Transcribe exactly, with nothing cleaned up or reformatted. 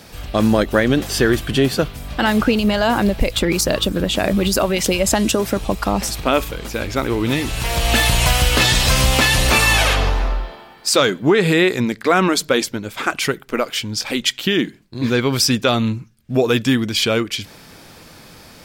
I'm Mike Raymond, series producer. And I'm Queenie Miller. I'm the picture researcher for the show, which is obviously essential for a podcast. Perfect. Yeah, exactly what we need. So we're here in the glamorous basement of Hat Trick Productions H Q. Mm. They've obviously done what they do with the show, which is